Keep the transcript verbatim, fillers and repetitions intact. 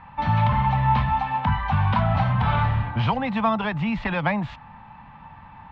Journée du vendredi, c'est le vingt-six.